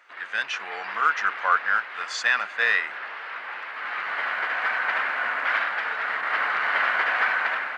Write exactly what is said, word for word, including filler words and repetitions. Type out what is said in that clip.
Eventual merger partner, the Santa Fe.